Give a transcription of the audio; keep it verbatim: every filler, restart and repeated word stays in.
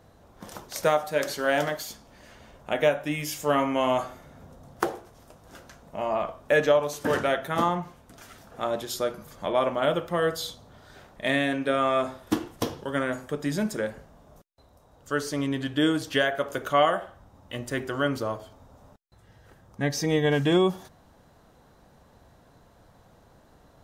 StopTech ceramics. I got these from uh, uh, edge autosport dot com, uh, just like a lot of my other parts, and uh, we're going to put these in today. First thing you need to do is jack up the car and take the rims off. Next thing you're going to do